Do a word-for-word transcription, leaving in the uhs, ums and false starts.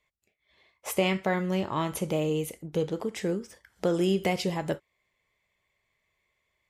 Stand firmly on today's biblical truth. Believe that you have the